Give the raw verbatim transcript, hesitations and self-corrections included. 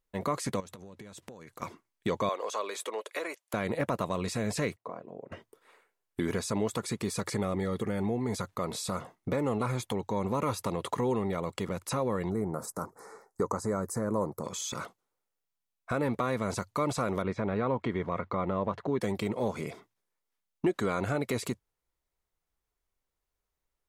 kaksitoistavuotias poika, joka on osallistunut erittäin epätavalliseen seikkailuun. Yhdessä mustaksi kissaksi naamioituneen mumminsa kanssa Ben on lähestulkoon varastanut kruununjalokivet Towerin linnasta, joka sijaitsee Lontoossa. Hänen päivänsä kansainvälisenä jalokivivarkaana ovat kuitenkin ohi. Nykyään hän keskittyy